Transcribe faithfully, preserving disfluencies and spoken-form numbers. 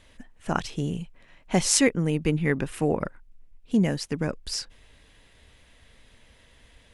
thought he, has certainly been here before. He knows the ropes.